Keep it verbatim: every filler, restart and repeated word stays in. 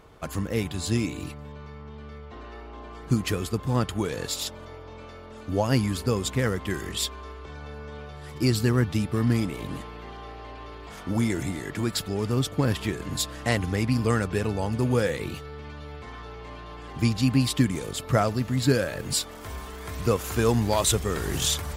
But from A to Z. Who chose the plot twists? Why use those characters? Is there a deeper meaning? We're here to explore those questions and maybe learn a bit along the way. V G B Studios proudly presents The Filmlosophers.